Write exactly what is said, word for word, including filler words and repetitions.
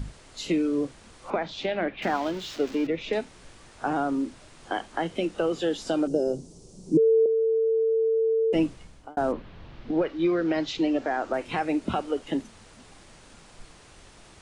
to question or challenge the leadership. Um, I, I think those are some of the, I think uh, what you were mentioning about like having public cons-